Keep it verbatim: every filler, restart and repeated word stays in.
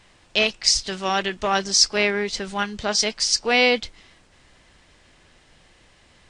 x divided by the square root of one plus x squared